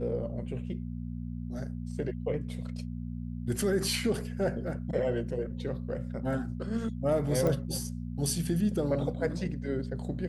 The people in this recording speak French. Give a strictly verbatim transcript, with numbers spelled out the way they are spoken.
euh, en Turquie. Ouais. C'est les toilettes turques. Les toilettes turques. Ouais, les toilettes turques, ouais. Ouais, ouais bon, Et ça, ouais. je pense- on s'y fait vite, hein. Pas trop pratique de s'accroupir.